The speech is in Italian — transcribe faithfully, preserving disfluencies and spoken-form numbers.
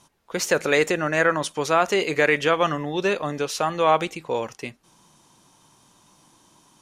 Queste atlete non erano sposate e gareggiavano nude o indossando abiti corti.